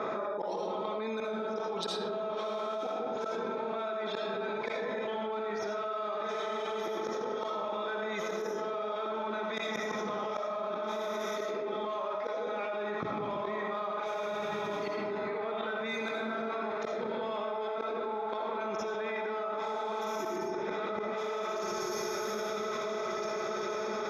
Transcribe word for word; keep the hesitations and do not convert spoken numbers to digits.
وخلق منها زوجها وبث منهما رجالا كثيرا ونساء واتقوا الله الذي تساءلون به والأرحام الله كان عليكم رقيبا يا أيها الذين آمنوا اتقوا الله وقولوا قولا سديدا يصلح لكم